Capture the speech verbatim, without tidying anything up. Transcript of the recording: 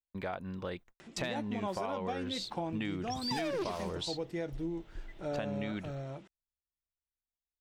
gotten like ten new followers, nude, nude followers, ten nude.